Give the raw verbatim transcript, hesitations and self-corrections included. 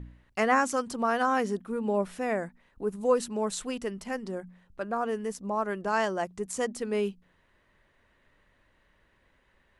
And as unto mine eyes it grew more fair, with voice more sweet and tender, but not in this modern dialect, it said to me,